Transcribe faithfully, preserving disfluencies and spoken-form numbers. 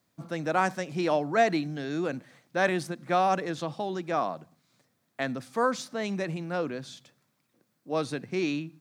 something that I think he already knew, and that is that God is a holy God. And the first thing that he noticed was that he